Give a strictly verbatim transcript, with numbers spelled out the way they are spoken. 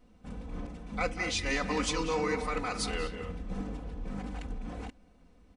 Отлично, я получил новую информацию.